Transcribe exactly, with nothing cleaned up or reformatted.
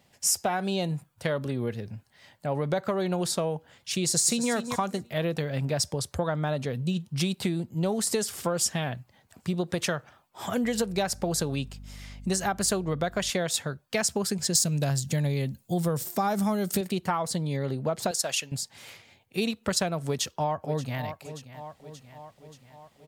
spammy and terribly written. Now, Rebecca Reynoso, she's a senior, a senior content editor and guest post program manager at G two, knows this firsthand. People pitch her hundreds of guest posts a week. In this episode, Rebecca shares her guest posting system that has generated over five hundred fifty thousand yearly website sessions, eighty percent of which are organic. Which are, which are, which are, which are, which are.